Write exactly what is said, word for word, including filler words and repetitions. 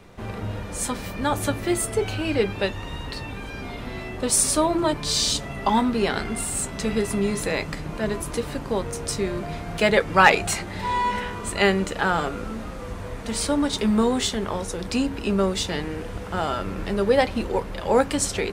Sof not sophisticated, but there's so much ambience to his music that it's difficult to get it right. And um, there's so much emotion also, deep emotion, um, and the way that he or orchestrates